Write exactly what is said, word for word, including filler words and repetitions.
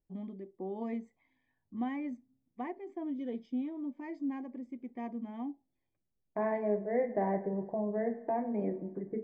mundo depois. Mas vai pensando direitinho, não faz nada precipitado, não. Ah, é verdade, eu vou conversar mesmo, porque